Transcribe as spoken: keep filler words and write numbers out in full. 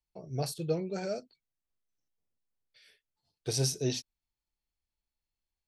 Mastodon gehört? Das ist echt